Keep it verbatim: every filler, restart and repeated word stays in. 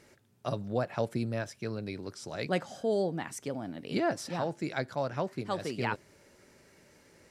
of what healthy masculinity looks like. Like whole masculinity. Yes, yeah. healthy. I call it healthy, healthy masculinity. Yeah.